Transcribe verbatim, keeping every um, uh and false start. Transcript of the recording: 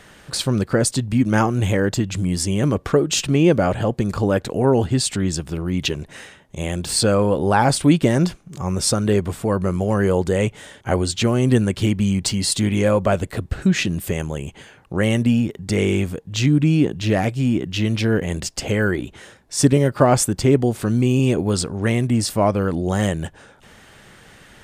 From the Crested Butte Mountain Heritage Museum approached me about helping collect oral histories of the region. And so last weekend, on the Sunday before Memorial Day, I was joined in the K B U T studio by the Capuchin family, Randy, Dave, Judy, Jackie, Ginger, and Terry. Sitting across the table from me was Randy's father, Len.